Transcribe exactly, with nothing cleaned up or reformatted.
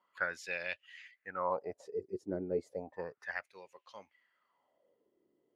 because uh, you know it's it, it's not a nice thing to to have to overcome.